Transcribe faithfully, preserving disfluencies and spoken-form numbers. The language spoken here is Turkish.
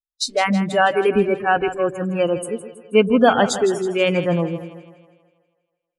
İçten mücadele bir rekabet ortamı yaratır ve bu da açgözlülüğe neden olur.